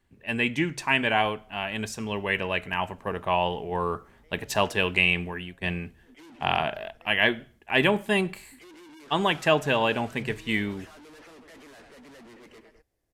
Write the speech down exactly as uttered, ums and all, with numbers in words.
and they do time it out uh, in a similar way to like an Alpha Protocol or like a Telltale game where you can. Uh, I, I I don't think, unlike Telltale, I don't think if you